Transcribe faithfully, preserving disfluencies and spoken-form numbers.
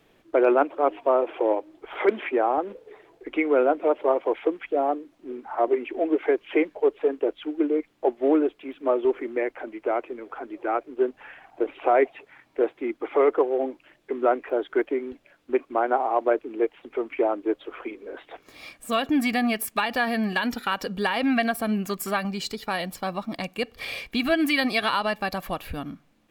bei der Landratswahl vor fünf Jahren, gegenüber der Landratswahl vor fünf Jahren habe ich ungefähr zehn Prozent dazugelegt, obwohl es diesmal so viel mehr Kandidatinnen und Kandidaten sind. Das zeigt, dass die Bevölkerung im Landkreis Göttingen mit meiner Arbeit in den letzten fünf Jahren sehr zufrieden ist. Sollten Sie denn jetzt weiterhin Landrat bleiben, wenn das dann sozusagen die Stichwahl in zwei Wochen ergibt, wie würden Sie dann Ihre Arbeit weiter fortführen?